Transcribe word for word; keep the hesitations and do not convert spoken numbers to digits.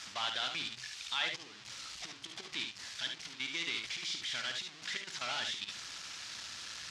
बादामी आयहोल कुर्तुकोटी आनी पुलिगेरे ही शिक्षणाची मुखेल थळां आशिल्लीं.